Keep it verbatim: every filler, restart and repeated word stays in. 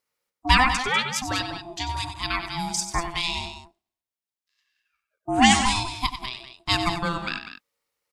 There are times when doing interviews for me really hit me in the moment.